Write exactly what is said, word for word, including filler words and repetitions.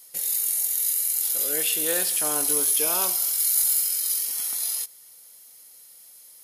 So there she is, trying to do its job.